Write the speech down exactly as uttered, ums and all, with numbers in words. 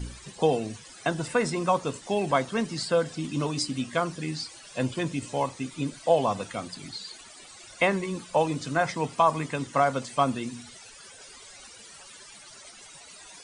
coal and the phasing out of coal by twenty thirty in O E C D countries and twenty forty in all other countries, ending all international public and private funding